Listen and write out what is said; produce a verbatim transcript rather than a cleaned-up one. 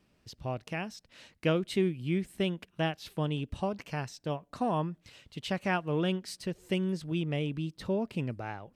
this podcast, go to you think that's funny podcast dot com to check out the links to things we may be talking about.